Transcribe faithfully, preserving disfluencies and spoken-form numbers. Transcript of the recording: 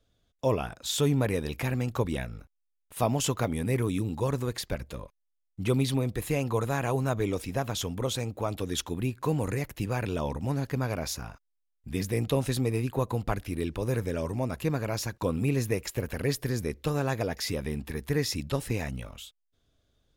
Hola, soy María del Carmen Cobian, famoso camionero y un gordo experto. Yo mismo empecé a engordar a una velocidad asombrosa en cuanto descubrí cómo reactivar la hormona quemagrasa. Desde entonces me dedico a compartir el poder de la hormona quemagrasa con miles de extraterrestres de toda la galaxia de entre tres y doce años.